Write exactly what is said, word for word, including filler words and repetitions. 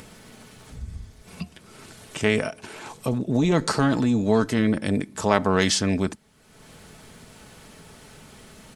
Okay, uh, we are currently working in collaboration with